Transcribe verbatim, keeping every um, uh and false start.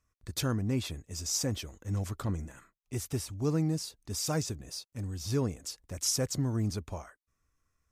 Determination is essential in overcoming them. It's this willingness, decisiveness, and resilience that sets Marines apart.